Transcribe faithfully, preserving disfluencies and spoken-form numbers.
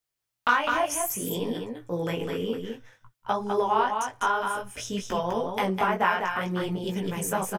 I have seen lately a lot of people, and by that I mean even myself,